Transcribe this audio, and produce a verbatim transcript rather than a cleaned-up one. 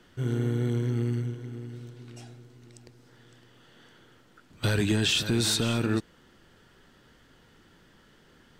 برگشت سر